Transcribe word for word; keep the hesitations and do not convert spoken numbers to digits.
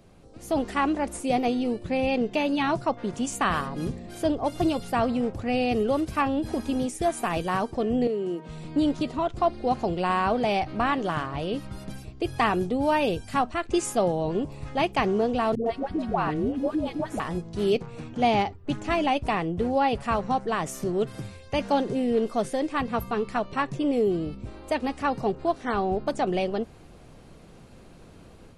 สงครามรัสเซียในยูเครนแก่ยาวเข้าปีที่สามซึ่งอพยพชาวยูเครนรวมทั้งผู้ที่มีเสื้อสายลาวคนหนึ่งยิ่งคิดฮอดครอบครัวของลาวและบ้านหลายติดตามด้วยข่าวภาคที่สองรายการเมืองลาวในวันหวันบทเรียนภาษาอังกฤษและปิดท้ายรายการด้วยข่าวฮอบล่าสุดแต่ก่อนอื่นขอเชิญท่านรับฟังข่าวภาคที่หนึ่งจากนักข่าวของพวกเฮาประจำแรงวัน